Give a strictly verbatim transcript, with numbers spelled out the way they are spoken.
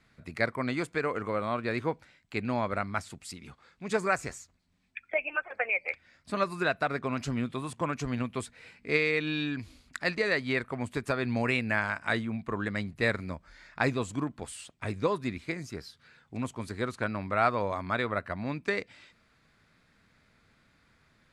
platicar con ellos, pero el gobernador ya dijo que no habrá más subsidio. Muchas gracias. Seguimos al pendiente. Son las dos de la tarde con ocho minutos, dos con ocho minutos. El, el día de ayer, como usted sabe, en Morena hay un problema interno. Hay dos grupos, hay dos dirigencias. Unos consejeros que han nombrado a Mario Bracamonte